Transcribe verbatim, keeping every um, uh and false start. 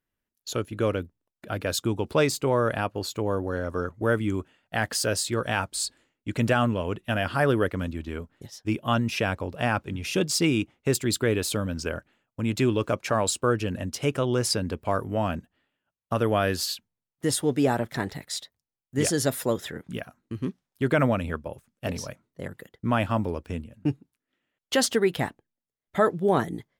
So if you go to, I guess, Google Play Store, Apple Store, wherever, wherever you access your apps, you can download, and I highly recommend you do, yes. the Unshackled app. And you should see History's Greatest Sermons there. When you do, look up Charles Spurgeon and take a listen to part one. Otherwise... This will be out of context. This yeah. is a flow-through. Yeah. Mm-hmm. You're going to want to hear both. Anyway. Yes, they are good. My humble opinion. Just to recap, part one